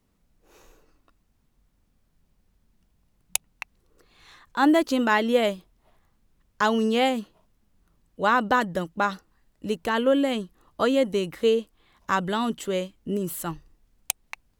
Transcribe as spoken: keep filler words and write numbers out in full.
Ande chimbalie awinye waba dankpa likalolei oye degré à blanc tué ninsan.